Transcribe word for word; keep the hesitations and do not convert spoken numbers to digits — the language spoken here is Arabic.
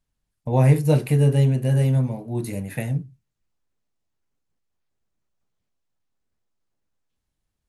هو هيفضل كده دايما، ده دايما موجود يعني، فاهم؟